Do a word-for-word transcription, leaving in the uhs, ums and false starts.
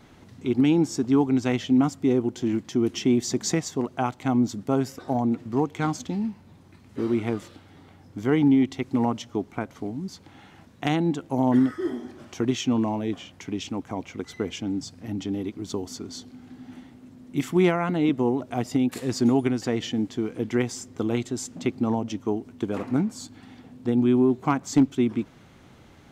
It means that the organisation must be able to, to achieve successful outcomes both on broadcasting, where we have very new technological platforms, and on traditional knowledge, traditional cultural expressions and genetic resources. If we are unable, I think, as an organisation to address the latest technological developments, then we will quite simply be